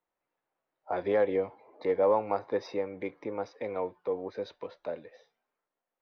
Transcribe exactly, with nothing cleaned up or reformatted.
A diario, llegaban más de cien víctimas en autobuses postales.